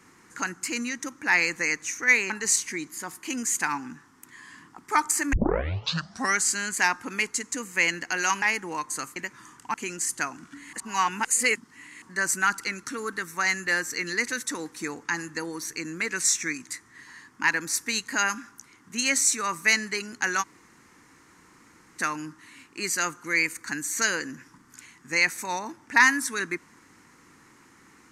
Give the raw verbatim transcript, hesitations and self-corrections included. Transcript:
continue to ply their trade on the streets of Kingstown. Approximately persons are permitted to vend along sidewalks of Kingstown. Does not include the vendors in Little Tokyo and those in Middle Street. Madam Speaker, the issue of vending along Kingstown is of grave concern. Therefore, plans will be